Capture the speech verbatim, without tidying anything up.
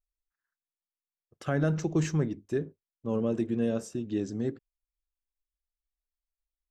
Tayland çok hoşuma gitti. Normalde Güney Asya'yı gezmeyi